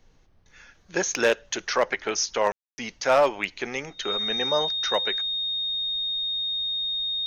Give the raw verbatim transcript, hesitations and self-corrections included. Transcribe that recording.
This led to Tropical Storm Zeta weakening to a minimal tropical.